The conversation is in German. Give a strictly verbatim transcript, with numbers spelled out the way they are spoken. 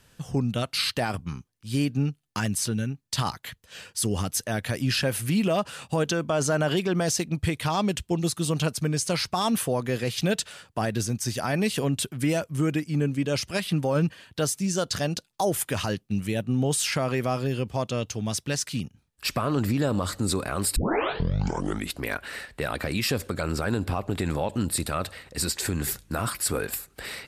hundert sterben. Jeden einzelnen Tag. So hat R K I-Chef Wieler heute bei seiner regelmäßigen P K mit Bundesgesundheitsminister Spahn vorgerechnet. Beide sind sich einig und wer würde ihnen widersprechen wollen, dass dieser Trend aufgehalten werden muss, Charivari-Reporter Thomas Bleskin. Spahn und Wieler machten so ernst lange nicht mehr. Der R K I-Chef begann seinen Part mit den Worten, Zitat, es ist fünf nach zwölf.